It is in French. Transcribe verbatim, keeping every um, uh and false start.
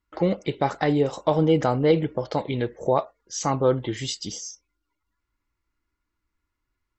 Le balcon est par ailleurs orné d'un aigle portant une proie, symbole de justice.